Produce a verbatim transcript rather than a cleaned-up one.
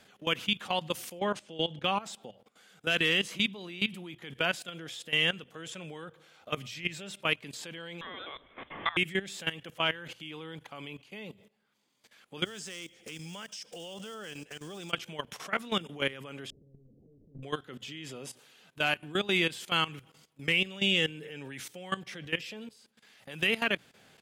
what he called the fourfold gospel. That is, he believed we could best understand the person and work of Jesus by considering him Savior, Sanctifier, Healer, and coming King. Well, there is a, a much older and, and really much more prevalent way of understanding the work of Jesus that really is found mainly in, in Reformed traditions. And they had a